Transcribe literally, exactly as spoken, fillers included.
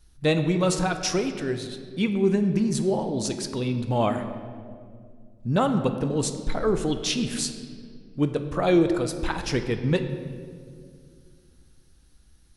Then we must have traitors, even within these walls, exclaimed Mar. None but the most powerful chiefs would the proud Cospatrick admit.